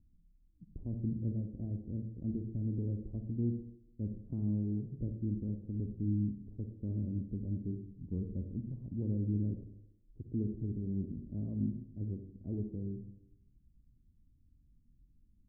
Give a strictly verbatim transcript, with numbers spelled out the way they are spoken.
possible, like as, as understandable as possible, like how does the interaction between Telstar and the vendors work? Like what are you like facilitating um, as a, I would say,